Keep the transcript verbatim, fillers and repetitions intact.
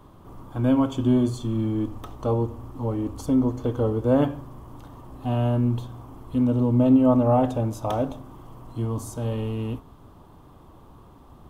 And then what you do is you double or you single click over there, and in the little menu on the right hand side you will say